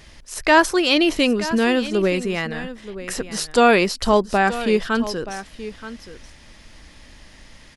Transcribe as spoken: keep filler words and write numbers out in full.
Scarcely anything was known of Louisiana, except the stories told by a few hunters.